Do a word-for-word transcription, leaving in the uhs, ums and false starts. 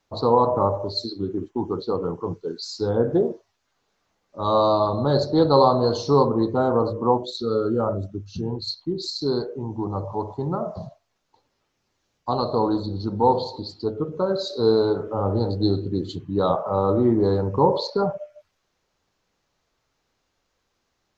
savu ārkārtas izglītības kultūras jautājumu komitejas sēdi. Mēs piedalāmies šobrīd Aivars Broks, Jānis Dubšinskis, Inguna Kokina, Anatolijs Gžibovskis ceturtais, viens, divi, trīs, jā, Līvija Jankovska,